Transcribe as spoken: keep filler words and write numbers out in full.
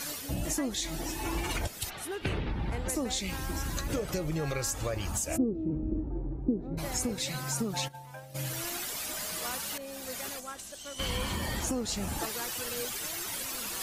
Слушай. Слушай. Кто-то в нем растворится. Слушай, слушай. Слушай.